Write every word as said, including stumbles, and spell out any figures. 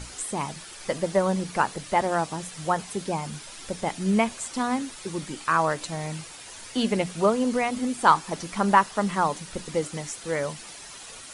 said that the villain had got the better of us once again, but that next time it would be our turn, even if William Brand himself had to come back from hell to put the business through.